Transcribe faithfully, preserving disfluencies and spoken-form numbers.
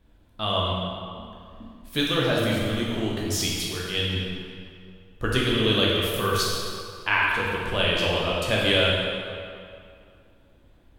Um, Fiddler has these really cool conceits where in particularly like the first act of the play is all about Tevye